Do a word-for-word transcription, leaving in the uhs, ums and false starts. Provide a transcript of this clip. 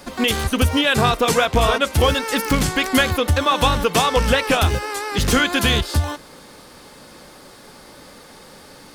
nichts, du bist nie ein harter Rapper. Deine Freundin isst fünf Big Macs und immer waren sie warm und lecker. Ich töte dich.